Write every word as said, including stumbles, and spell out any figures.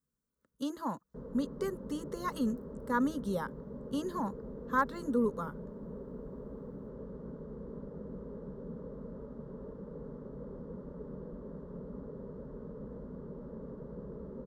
ᱤᱧᱦᱚᱸ ᱢᱤᱫᱴᱮᱱ ᱛᱤ ᱛᱮᱭᱟᱜ ᱤᱧ ᱠᱟᱹᱢᱤ ᱜᱮᱭᱟ, ᱤᱧᱦᱚᱸ ᱦᱟᱴ ᱨᱤᱧ ᱫᱩᱲᱩᱵᱼᱟ᱾